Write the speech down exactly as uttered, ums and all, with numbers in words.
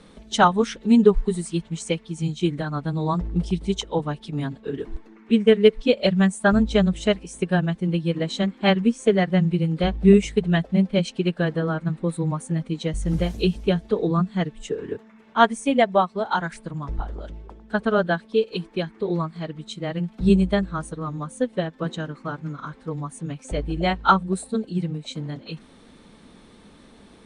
Çavuş min doqquz yüz yetmiş səkkizinci ildə anadan olan Mkirtic Ovakimyan ölüb. Bildirilib ki, Ermənistanın cənub-şərq istiqamətində yerləşən hərbi hissələrdən birində döyüş xidmətinin təşkili qaydalarının pozulması nəticəsində ehtiyatda olan hərbiçi ölüb. Hadisə ilə bağlı araşdırma aparılır. Xatırladaq ki, ehtiyatda olan hərbiçilərin yenidən hazırlanması və bacarıqlarının artırılması məqsədi ilə avqustun iyirmi üçündən ehtiyatda